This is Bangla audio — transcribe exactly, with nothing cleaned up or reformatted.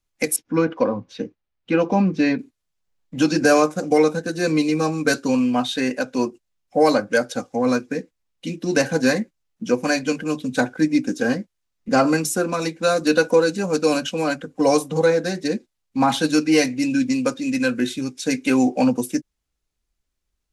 এক্সপ্লয়েট করা হচ্ছে। কিরকম যে যদি দেওয়া থা- বলা থাকে যে মিনিমাম বেতন মাসে এত হওয়া লাগবে, আচ্ছা হওয়া লাগবে, কিন্তু দেখা যায় যখন একজনকে নতুন চাকরি দিতে চায়, গার্মেন্টস এর মালিকরা যেটা করে যে হয়তো অনেক সময় একটা ক্লজ ধরায় দেয় যে মাসে যদি একদিন দুই দিন বা তিন দিনের বেশি হচ্ছে কেউ অনুপস্থিত